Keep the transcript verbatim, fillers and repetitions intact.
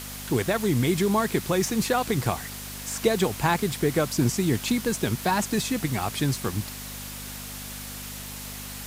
with every major marketplace and shopping cart. Schedule package pickups and see your cheapest and fastest shipping options from